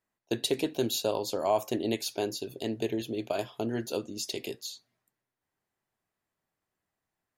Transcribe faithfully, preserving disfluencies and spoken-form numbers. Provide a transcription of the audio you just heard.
The tickets themselves are often inexpensive and bidders may buy hundreds of these tickets.